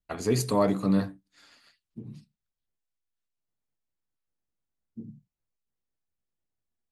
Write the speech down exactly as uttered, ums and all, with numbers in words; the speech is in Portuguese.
Mas é histórico, né?